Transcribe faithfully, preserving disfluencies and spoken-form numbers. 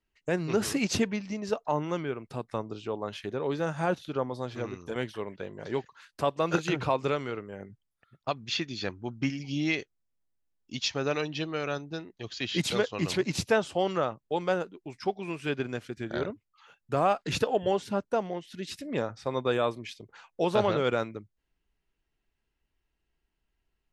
Yani Hı nasıl hı. içebildiğinizi anlamıyorum tatlandırıcı olan şeyler. O yüzden her türlü Ramazan şerbeti Hmm. demek zorundayım ya. Yok, tatlandırıcıyı kaldıramıyorum yani. Abi bir şey diyeceğim. Bu bilgiyi içmeden önce mi öğrendin yoksa içtikten İçme, sonra içme, mı? içten sonra. Oğlum ben çok uzun süredir nefret He. ediyorum. Daha işte o Monster, hatta Monster içtim ya, sana da yazmıştım. O zaman Aha. öğrendim.